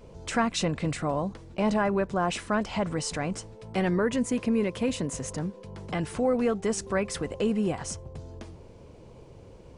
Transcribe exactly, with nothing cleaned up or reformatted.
traction control, anti-whiplash front head restraints, an emergency communication system, and four-wheel disc brakes with A B S.